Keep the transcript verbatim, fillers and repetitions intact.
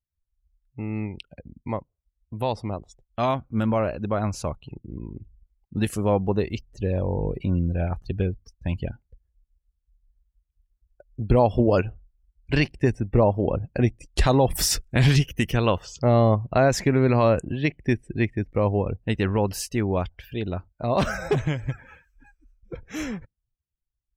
Mm, man, vad som helst. Ja, men bara, det är bara en sak. Mm. Det får vara både yttre och inre attribut, tänker jag. Bra hår. Riktigt bra hår. En riktig kalofs. En riktig kalofs. Ja, jag skulle vilja ha riktigt, riktigt bra hår. Riktigt Rod Stewart-frilla. Ja.